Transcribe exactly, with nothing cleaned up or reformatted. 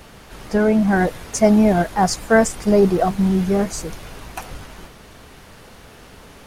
during her tenure as First Lady of New Jersey.